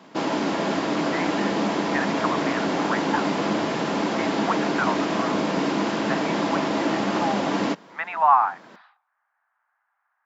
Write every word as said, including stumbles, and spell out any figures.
Many lives.